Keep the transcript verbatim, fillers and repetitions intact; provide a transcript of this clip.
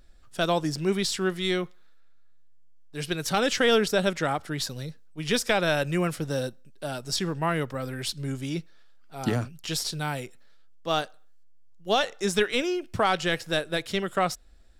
I've had all these movies to review. There's been a ton of trailers that have dropped recently. We just got a new one for the uh, the Super Mario Brothers movie um, yeah. just tonight. But what is there any project that, that came across